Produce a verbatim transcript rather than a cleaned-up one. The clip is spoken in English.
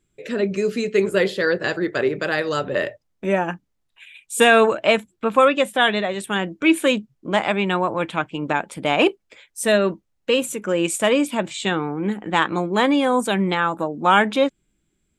kind of goofy things I share with everybody, but I love it. Yeah. So if before we get started, I just want to briefly let everyone know what we're talking about today. So basically, studies have shown that millennials are now the largest